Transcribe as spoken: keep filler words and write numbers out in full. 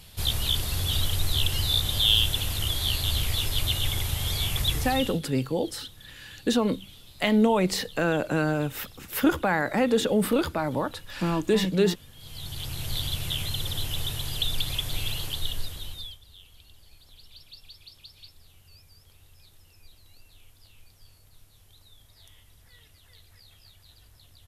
Tijd ontwikkelt, dus dan, en nooit uh, uh, vruchtbaar, hè, dus onvruchtbaar wordt. Wow, dus, kijk, dus